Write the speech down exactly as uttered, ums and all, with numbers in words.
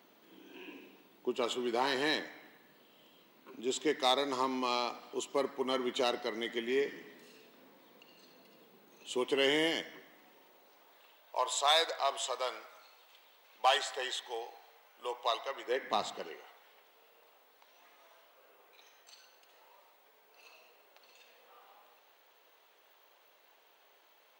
कुछ असुविधाएं हैं जिसके कारण हम उस पर पुनर्विचार करने के लिए सोच रहे हैं और शायद अब सदन बाईस तेईस को लोकपाल का विधेयक पास करेगा।